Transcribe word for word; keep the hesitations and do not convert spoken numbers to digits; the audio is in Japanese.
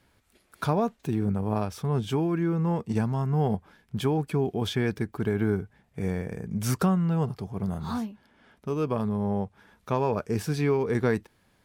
川っていうのはその上流の山の状況を教えてくれる、えー、図鑑のようなところなんです、はい、例えばあの川は S 字を描いて